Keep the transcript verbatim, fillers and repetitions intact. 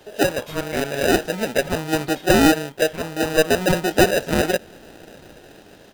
ฉันจะทำงานอะไรฉันเห็นแต่ทำบุญทุกวันแต่ทำบุญแต่ทำบุญทุกวันแต่ฉันไม่